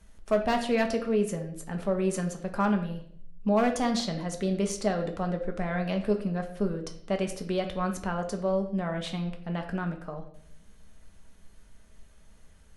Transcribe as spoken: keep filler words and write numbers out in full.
For patriotic reasons and for reasons of economy, more attention has been bestowed upon the preparing and cooking of food that is to be at once palatable, nourishing, and economical.